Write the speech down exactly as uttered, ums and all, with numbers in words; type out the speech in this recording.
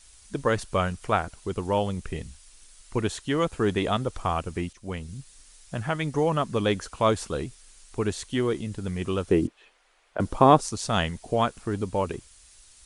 the breastbone flat with a rolling pin. Put a skewer through the under part of each wing, and having drawn up the legs closely, put a skewer into the middle of each, and pass the same quite through the body.